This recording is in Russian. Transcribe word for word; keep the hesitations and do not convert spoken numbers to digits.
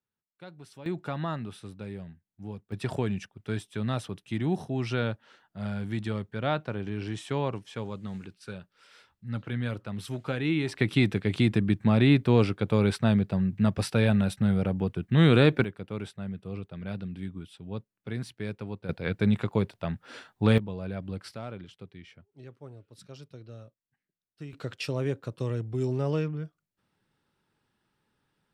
как бы свою команду создаем, вот, потихонечку. То есть у нас вот Кирюха уже э, видеооператор, режиссер, все в одном лице. Например, там звукари есть какие-то, какие-то битмари тоже, которые с нами там на постоянной основе работают. Ну и рэперы, которые с нами тоже там рядом двигаются. Вот, в принципе, это вот это. Это не какой-то там лейбл а-ля Black Star или что-то еще. Я понял. Подскажи тогда, ты как человек, который был на лейбле,